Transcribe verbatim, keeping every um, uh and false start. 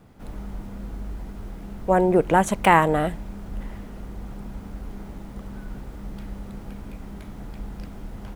วันหยุดราชการนะ